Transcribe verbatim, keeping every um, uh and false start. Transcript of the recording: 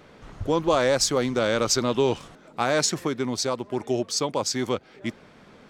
Quando Aécio ainda era senador, Aécio foi denunciado por corrupção passiva e